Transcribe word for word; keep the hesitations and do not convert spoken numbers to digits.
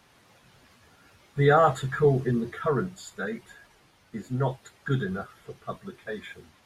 The article in the current state is not good enough for publication.